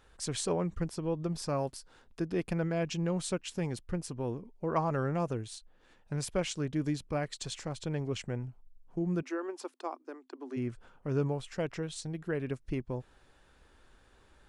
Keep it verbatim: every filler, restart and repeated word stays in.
are so unprincipled themselves that they can imagine no such thing as principle or honor in others, and especially do these blacks distrust an Englishman, whom the Germans have taught them to believe are the most treacherous and degraded of people.